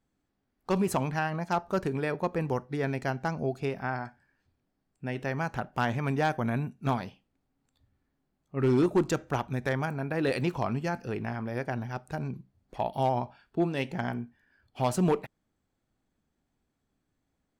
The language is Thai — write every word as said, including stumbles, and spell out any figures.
ก็มีสองทางนะครับก็ถึงเร็วก็เป็นบทเรียนในการตั้ง โอ เค อาร์ ในไตรมาสถัดไปให้มันยากกว่านั้นหน่อยหรือคุณจะปรับในไตรมาสนั้นได้เลยอันนี้ขออนุญาตเอ่ยนามเลยแล้วกันนะครับท่านผอ.ผู้อำนวยการหอสมุด